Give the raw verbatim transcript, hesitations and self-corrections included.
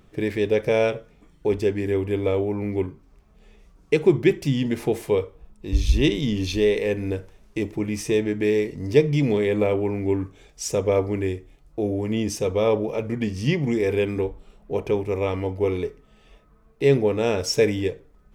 préfet Dakar o jaɓi rewde lawol ngol eko betti yimɓe foof G I G N e policeɓe ɓe jaggimo e lawol ngol sababude o woni sababu addude jibru e rendo o tawtorama golle ɗe gona sariya